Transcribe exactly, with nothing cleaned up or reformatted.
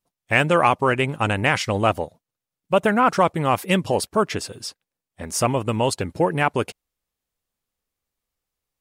and they're operating on a national level. But they're not dropping off impulse purchases, and some of the most important applications